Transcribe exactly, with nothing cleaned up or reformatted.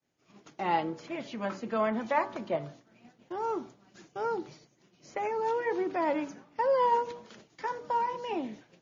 And here, she wants to go on her back again. Oh, oh, say hello, everybody. Hello, come by me.